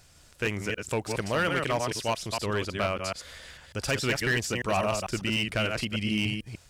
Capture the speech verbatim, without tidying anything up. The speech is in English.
things that folks can learn, and we can also swap some stories about the types of experiences that brought us to be kind of T D D